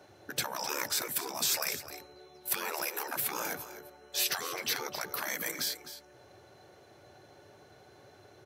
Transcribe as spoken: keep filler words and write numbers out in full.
to relax and fall asleep. Finally, number five, strong chocolate cravings.